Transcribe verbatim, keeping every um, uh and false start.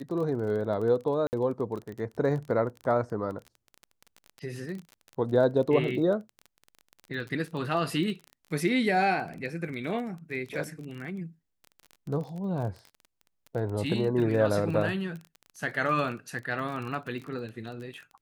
capítulos y me la veo toda de golpe porque qué estrés esperar cada semana. Sí, sí, sí. Pues ya, ya tú vas al Y, día. y lo tienes pausado, sí. Pues sí, ya, ya se terminó. De hecho, hace como un año. No jodas. Pues no tenía Sí, ni terminó idea, la hace como un verdad. año. Sacaron, sacaron una película del final, de hecho.